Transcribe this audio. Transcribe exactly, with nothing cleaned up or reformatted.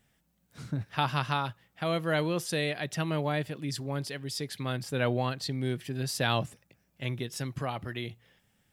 Ha ha ha. However, I will say I tell my wife at least once every six months that I want to move to the South and get some property.